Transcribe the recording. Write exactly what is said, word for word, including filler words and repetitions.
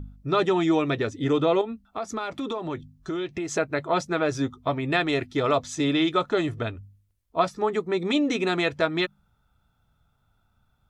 Nagyon jól megy az irodalom, azt már tudom, hogy költészetnek azt nevezzük, ami nem ér ki a lap széléig a könyvben. Azt mondjuk még mindig nem értem, miért...